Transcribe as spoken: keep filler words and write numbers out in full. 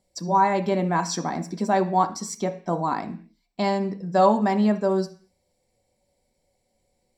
It's why I get in masterminds, because I want to skip the line. And though many of those